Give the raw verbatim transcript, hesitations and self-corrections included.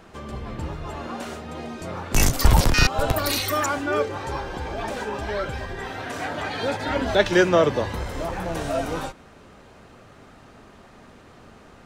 تاكل ايه النهارده؟